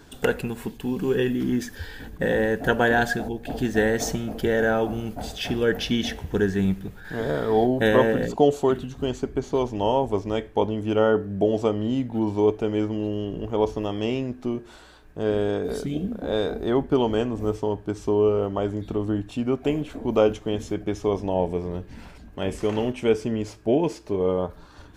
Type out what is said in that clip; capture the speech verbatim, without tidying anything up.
para que no futuro eles é, trabalhassem com o que quisessem, que era algum estilo artístico, por exemplo. É, ou o é... próprio desconforto de conhecer pessoas novas, né, que podem virar bons amigos ou até mesmo um relacionamento. É, Sim. É, eu, pelo menos, né, sou uma pessoa mais introvertida, eu tenho dificuldade de conhecer pessoas novas, né? Mas se eu não tivesse me exposto a